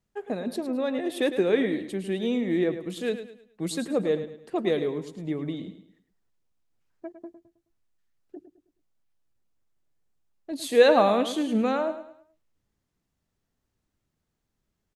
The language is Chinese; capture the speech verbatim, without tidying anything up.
他可能这么多年学德语，就是英语也不是不是特别特别流流利。他学的好像是什么